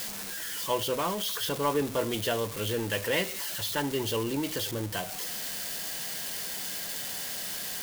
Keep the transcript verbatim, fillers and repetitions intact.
Els avals que s'aproven per mitjà del present decret estan dins el límit esmentat.